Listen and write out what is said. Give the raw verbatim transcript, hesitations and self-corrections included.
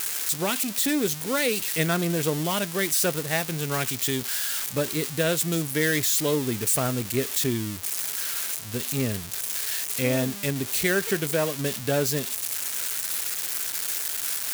Rocky two is great, and I mean, there's a lot of great stuff that happens in Rocky two, but it does move very slowly to finally get to the end. And and the character development doesn't